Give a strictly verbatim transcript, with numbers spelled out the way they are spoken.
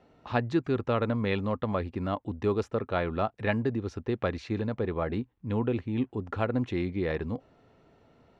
ഹജ്ജ് തീർത്ഥാടനം മേൽനോട്ടം വഹിക്കുന്ന ഉദ്യോഗസ്ഥർക്കായുള്ള രണ്ട് ദിവസത്തെ പരിശീലന പരിപാടി ന്യൂഡൽഹിയിൽ ഉദ്ഘാടനം ചെയ്യുകയായിരുന്നു